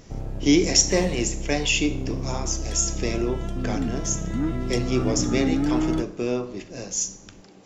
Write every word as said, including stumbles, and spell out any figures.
He extended his friendship to us as fellow gunners, and he was very comfortable with us.